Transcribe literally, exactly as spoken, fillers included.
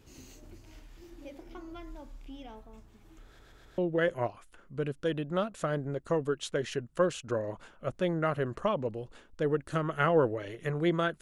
계속 한 번 더 B라고 하고. Way off, but if they did not find in the coverts they should first draw a thing not improbable, they would come our way, and we might